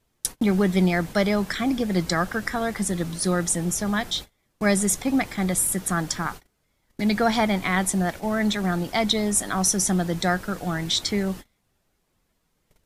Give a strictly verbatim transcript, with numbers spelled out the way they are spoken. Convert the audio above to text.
your wood veneer, but it'll kind of give it a darker color because it absorbs in so much, whereas this pigment kind of sits on top. I'm going to go ahead and add some of that orange around the edges and also some of the darker orange too.